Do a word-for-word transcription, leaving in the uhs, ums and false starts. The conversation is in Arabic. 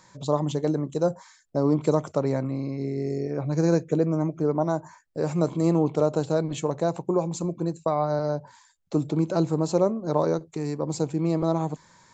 بصراحه مش اقل من كده، ويمكن اكتر يعني. احنا كده كده اتكلمنا ان ممكن يبقى معانا احنا اتنين وثلاثه تاني شركاء، فكل واحد مثلا ممكن يدفع آه، تلتمية الف مثلا. ايه رايك يبقى مثلا في مية من انا